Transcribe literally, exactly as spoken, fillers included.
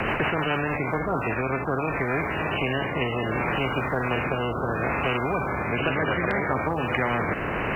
que son realmente importantes. Yo recuerdo que hoy China es el principal mercado para el Uruguay. Está China y Japón, que